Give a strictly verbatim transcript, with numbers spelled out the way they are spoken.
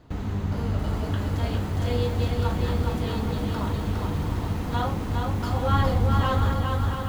เออเออใจใจเย็นๆลองใจเย็นๆก่อนก่อนแล้วแล้วเขาว่าเลยว่า